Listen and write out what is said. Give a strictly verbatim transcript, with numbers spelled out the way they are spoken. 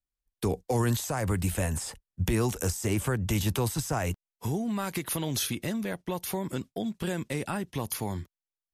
Door Orange Cyber Defense. Build a safer digital society. Hoe maak ik van ons VMware-platform een on-prem A I-platform?